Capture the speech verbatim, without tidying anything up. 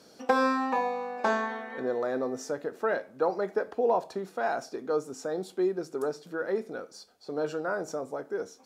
and then land on the second fret. Don't make that pull off too fast. It goes the same speed as the rest of your eighth notes. So measure nine sounds like this.